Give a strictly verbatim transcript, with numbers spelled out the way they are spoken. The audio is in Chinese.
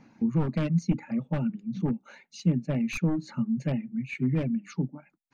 普若干祭台画名作现在收藏在学院美术馆。